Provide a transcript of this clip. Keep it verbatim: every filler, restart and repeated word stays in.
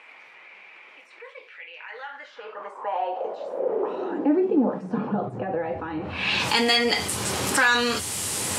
It's really pretty. I love the shape of this bag. It's just, oh, everything works so well together, I find. And then from